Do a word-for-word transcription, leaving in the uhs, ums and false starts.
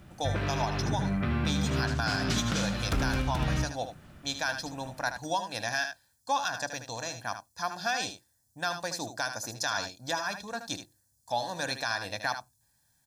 โกงตลอดช่วงปีที่ผ่านมาที่เกิดเหตุการณ์ความไม่สงบมีการชุมนุมประท้วงเนี่ยนะฮะก็อาจจะเป็นตัวเร่งครับทำให้นำไปสู่การตัดสินใจย้ายธุรกิจของอเมริกาเนี่ยนะครับ